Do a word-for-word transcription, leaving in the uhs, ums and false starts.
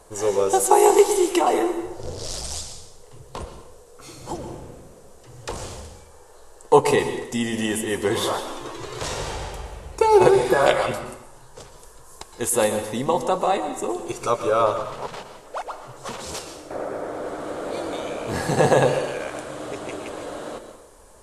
Sowas. Das war ja richtig geil. Okay, die, die, die ist episch. Ist sein Theme auch dabei und so? Ich glaube ja.